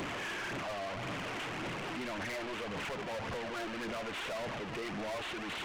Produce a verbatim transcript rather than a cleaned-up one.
uh, you know, handles of a football program in and of itself, but Dave Lawson is